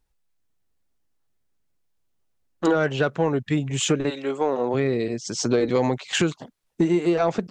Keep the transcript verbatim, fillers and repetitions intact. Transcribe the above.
Ouais, le Japon, le pays du soleil levant, en vrai, ça, ça doit être vraiment quelque chose. Et, et en fait,